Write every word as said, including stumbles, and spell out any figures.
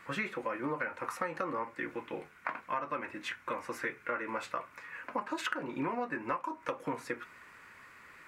欲しい人が世の中にはたくさんいたんだなっていうことを改めて実感させられました。まあ、確かに今までなかったコンセプ